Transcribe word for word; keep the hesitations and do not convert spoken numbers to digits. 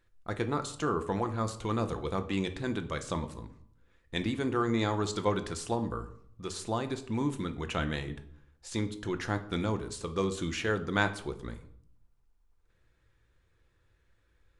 I could not stir from one house to another without being attended by some of them, and even during the hours devoted to slumber, the slightest movement which I made seemed to attract the notice of those who shared the mats with me.